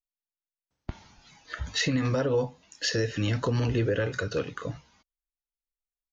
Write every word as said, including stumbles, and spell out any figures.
Sin embargo, se definía como un liberal católico.